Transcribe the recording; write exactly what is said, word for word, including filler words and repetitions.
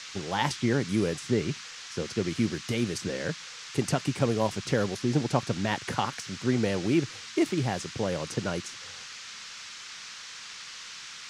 last year at U N C. So it's going to be Hubert Davis there. Kentucky coming off a terrible season. We'll talk to Matt Cox from Three Man Weave if he has a play on tonight's